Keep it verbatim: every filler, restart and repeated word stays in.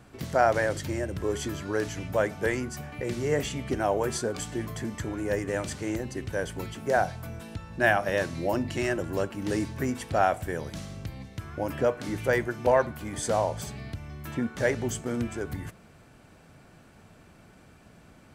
Five ounce can of Bush's original baked beans, and yes, you can always substitute two twenty-eight ounce cans if that's what you got. Now add one can of Lucky Leaf peach pie filling, one cup of your favorite barbecue sauce, two tablespoons of your